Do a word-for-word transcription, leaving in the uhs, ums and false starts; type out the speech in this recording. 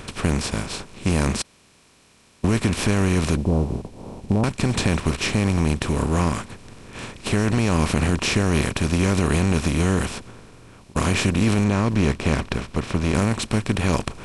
Princess, he answered. Wicked fairy of the desert, not content with chaining me to a rock, carried me off in her chariot to the other end of the earth, where I should even now be a captive but for the unexpected help